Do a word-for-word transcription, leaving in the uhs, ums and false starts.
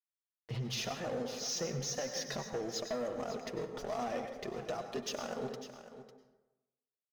In Chile, same-sex couples are allowed to apply to adopt a child.